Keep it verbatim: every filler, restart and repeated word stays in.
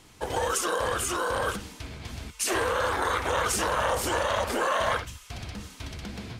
Tearing myself apart.